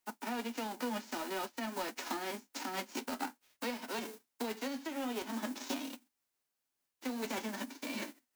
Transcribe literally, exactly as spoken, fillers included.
还有这种各种小料，虽然我尝了尝了几个吧，我也我我觉得最重要也他们很便宜，这物价真的很便宜。